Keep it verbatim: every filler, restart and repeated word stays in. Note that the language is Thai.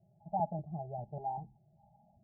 ถ้าเป็นถ่ายใหญ่ไปแล้ว